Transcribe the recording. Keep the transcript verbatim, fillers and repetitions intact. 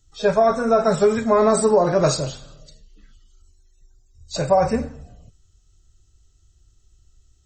Şefaatin zaten sözlük manası bu arkadaşlar. Şefaatin